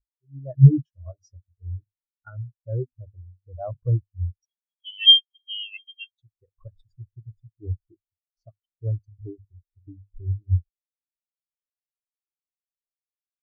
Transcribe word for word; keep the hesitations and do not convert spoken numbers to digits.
Will you let me try, said the boy, and, very cleverly, without breaking it, took the precious little bit of wood which was of such great importance to these poor men.